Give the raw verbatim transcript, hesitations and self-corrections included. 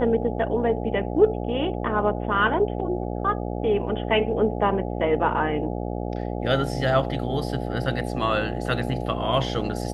damit es der Umwelt wieder gut geht, aber zahlen tun wir trotzdem und schränken uns damit selber ein. Ja, das ist ja auch die große, ich sage jetzt mal, ich sage jetzt nicht Verarschung, das ist